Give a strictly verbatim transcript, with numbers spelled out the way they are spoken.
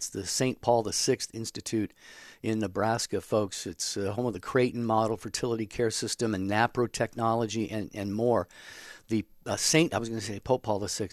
It's the Saint Paul the Sixth Institute in Nebraska, folks. It's uh, home of the Creighton Model Fertility Care System and NAPRO technology and, and more. The uh, Saint, I was going to say Pope Paul the Sixth.